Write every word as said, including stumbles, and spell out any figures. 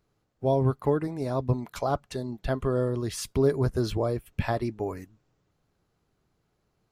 While recording the album, Clapton temporarily split with his wife, Pattie Boyd.